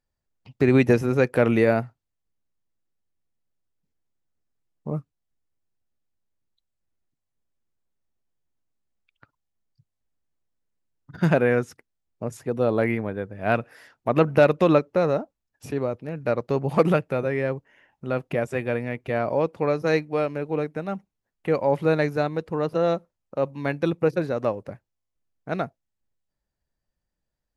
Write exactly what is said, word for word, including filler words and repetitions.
फिर भी जैसे जैसे कर लिया। वो- अरे उस उसके तो अलग ही मजे थे यार। मतलब डर तो लगता था, ऐसी बात नहीं, डर तो बहुत लगता था कि अब मतलब कैसे करेंगे क्या। और थोड़ा सा एक बार मेरे को लगता है ना कि ऑफलाइन एग्जाम में थोड़ा सा मेंटल प्रेशर ज्यादा होता है है ना।